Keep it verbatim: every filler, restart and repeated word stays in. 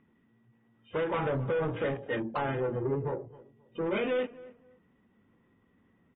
Fue cuando entonces el padre le dijo: tú eres